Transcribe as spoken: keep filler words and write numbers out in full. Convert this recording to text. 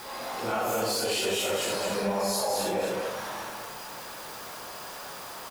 Not an associate structure, something else altogether.